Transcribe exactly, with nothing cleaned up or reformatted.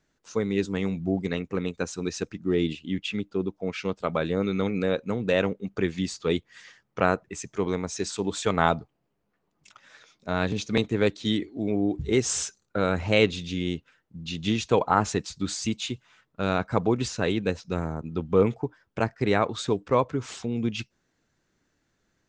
foi mesmo aí um bug na implementação desse upgrade, e o time todo continua trabalhando, não, não deram um previsto aí para esse problema ser solucionado. Uh, a gente também teve aqui o ex-head uh, de, de Digital Assets do Citi, uh, acabou de sair da, da, do banco para criar o seu próprio fundo de